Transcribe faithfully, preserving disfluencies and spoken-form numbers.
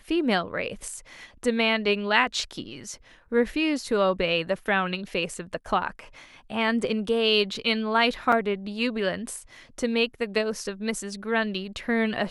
female wraiths, demanding latchkeys, refuse to obey the frowning face of the clock, and engage in light-hearted ebullience to make the ghost of Missus Grundy turn a